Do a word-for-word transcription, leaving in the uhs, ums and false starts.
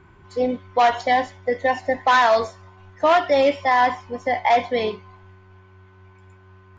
Jim butchers the Dresden Files court dates as recent entry.